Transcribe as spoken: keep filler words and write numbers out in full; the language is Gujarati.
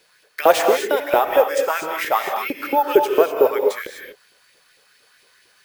કાશ્મીરના ગ્રામ્ય વિસ્તારની શાંતિ ખૂબ જ મનમોહક છે.